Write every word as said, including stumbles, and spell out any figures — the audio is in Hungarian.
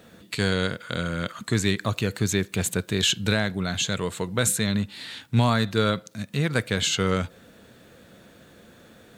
a közé, aki a közétkeztetés drágulásáról fog beszélni, majd érdekes